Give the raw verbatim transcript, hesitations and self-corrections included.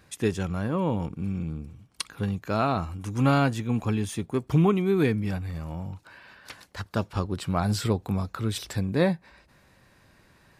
시대잖아요. 음, 그러니까 누구나 지금 걸릴 수 있고요. 부모님이 왜 미안해요. 답답하고 좀 안쓰럽고 막 그러실 텐데